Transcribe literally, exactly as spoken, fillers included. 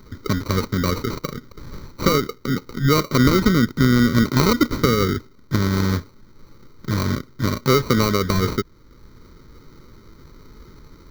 comparison about this side. So what I'm not going to do an arbitrary uh, uh, uh, orthogonal analysis